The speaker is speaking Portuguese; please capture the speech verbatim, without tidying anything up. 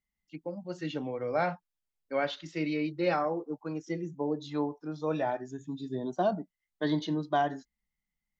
que como você já morou lá, eu acho que seria ideal eu conhecer Lisboa de outros olhares, assim dizendo, sabe? Pra gente ir nos bares